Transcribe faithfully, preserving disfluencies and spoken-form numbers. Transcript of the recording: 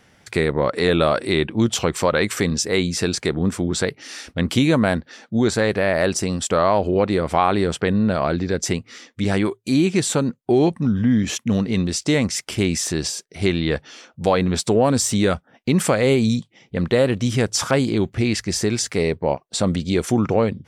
eller et udtryk for, at der ikke findes A I-selskaber uden for U S A. Men kigger man U S A, der er alting større, hurtigere, farligere og spændende og alle de der ting. Vi har jo ikke sådan åbenlyst nogle investeringscases, Helge, hvor investorerne siger, inden for A I, jamen der er det de her tre europæiske selskaber, som vi giver fuld drøn